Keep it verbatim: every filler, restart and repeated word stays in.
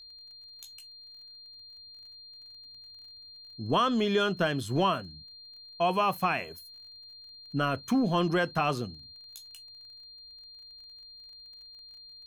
one million times one over five na two hundred thousand.